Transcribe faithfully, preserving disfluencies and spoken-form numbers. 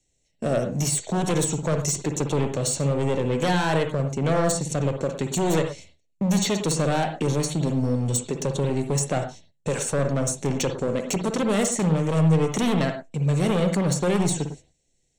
Uh, discutere su quanti spettatori possano vedere le gare, quanti no, se farle a porte chiuse. Di certo sarà il resto del mondo spettatore di questa performance del Giappone, che potrebbe essere una grande vetrina e magari anche una storia di successo